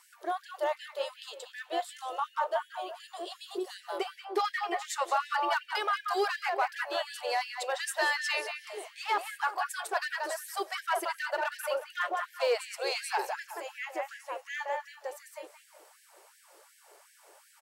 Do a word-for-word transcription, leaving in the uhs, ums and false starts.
Pronto, entrega tem o kit para berço normal, padrão, americano e mini-cama. Tem toda a linha de enxoval, a linha prematura até quatro aninhos, linha íntima gestante. E a, a condição de pagamento é super facilitada para você em quatro vezes, Luísa. cem reais é facilitada, trinta, sessenta.